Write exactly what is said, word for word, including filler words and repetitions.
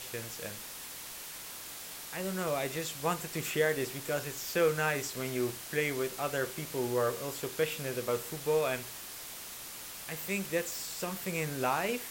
and I don't know, I just wanted to share this because it's so nice when you play with other people who are also passionate about football, and I think that's something in life